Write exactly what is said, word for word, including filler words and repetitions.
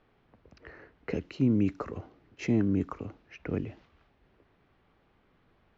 какие микро чем микро что ли